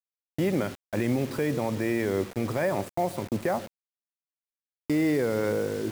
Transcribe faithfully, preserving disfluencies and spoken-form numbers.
films, à les montrer dans des euh, congrès, en France en tout cas. Et euh,